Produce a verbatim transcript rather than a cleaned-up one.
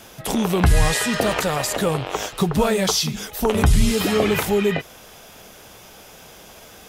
Trouve-moi sous ta tasse comme Kobayashi. Faut les billets violets, faut les